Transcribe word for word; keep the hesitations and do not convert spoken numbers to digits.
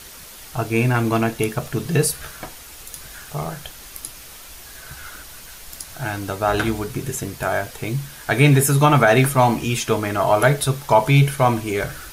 Again I'm gonna take up to this part, and the value would be this entire thing. Again, this is gonna vary from each domain. All right, so copy it from here.